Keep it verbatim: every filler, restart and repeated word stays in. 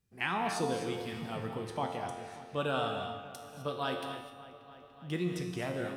now so that we can uh, record this podcast. But uh, but like getting together